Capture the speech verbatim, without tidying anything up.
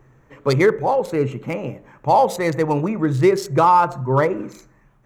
But here Paul says you can. Paul says that when we resist God's grace,